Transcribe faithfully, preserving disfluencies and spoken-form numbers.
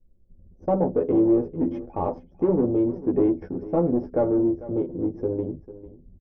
Some of the areas reached past still remains today through some discoveries made recently.